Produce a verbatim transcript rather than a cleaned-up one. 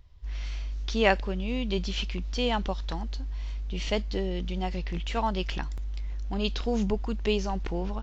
qui a connu des difficultés importantes du fait d'une agriculture en déclin. On y trouve beaucoup de paysans pauvres